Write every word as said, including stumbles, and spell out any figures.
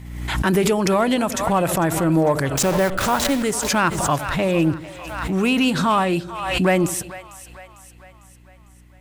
and they don't earn enough to qualify for a mortgage. So they're caught in this trap of paying really high rents